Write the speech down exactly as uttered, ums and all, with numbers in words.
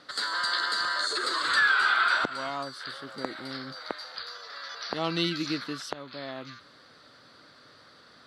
Wow, it's such a great game. Y'all need to get this so bad.